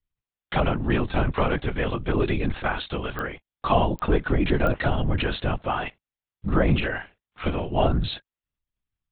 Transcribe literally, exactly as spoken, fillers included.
Count on real-time product availability and fast delivery. Call, click Grainger dot com or just stop by. Grainger, for the ones